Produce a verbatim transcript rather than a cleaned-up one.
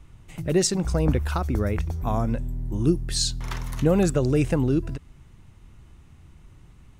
Edison claimed a copyright on loops. Known as the Latham loop,